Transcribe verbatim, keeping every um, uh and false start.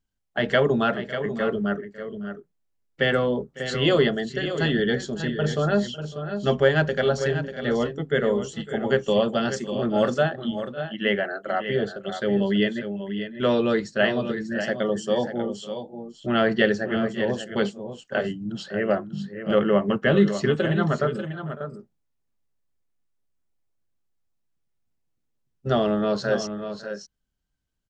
Hay que abrumarlo, hay que abrumarlo, hay que abrumarlo. Pero sí, obviamente, o sea, yo diría que son cien personas, no pueden atacar la cien de golpe, pero sí como que todas van así como en horda y, y le ganan rápido. O sea, no sé, uno viene, lo, lo distraen, otro viene, le saca los ojos. Una vez ya le sacan los ojos, pues ahí, no sé, van, lo, lo van golpeando y sí lo terminan matando. No, no, no, o sea,